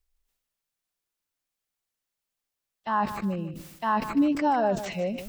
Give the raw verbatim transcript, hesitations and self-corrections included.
Acme. Acme का अर्थ है